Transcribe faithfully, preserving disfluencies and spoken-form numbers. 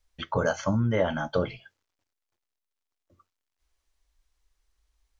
El corazón de Anatolia.